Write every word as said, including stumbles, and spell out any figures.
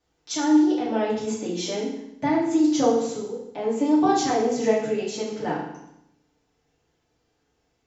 Changi M R T Station, Tan Si Chong Su, and Singapore Chinese Recreation Club.